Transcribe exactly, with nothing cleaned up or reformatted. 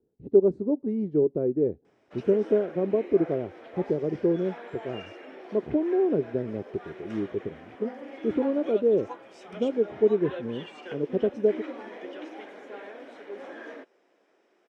人がすごくいい状態で、めちゃめちゃ頑張ってるから価値上がりそうねとか、まあ、こんなような時代になってくるということなんですね。で、その中で、なぜここでですね、あの形だけ